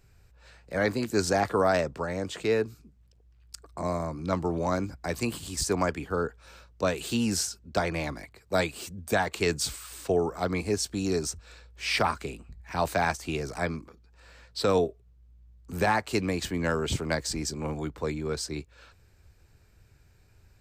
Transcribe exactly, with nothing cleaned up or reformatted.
And I think the Zachariah Branch kid, um, number one, I think he still might be hurt, but he's dynamic. Like, that kid's for, I mean, his speed is shocking how fast he is. I'm, so that kid makes me nervous for next season when we play U S C.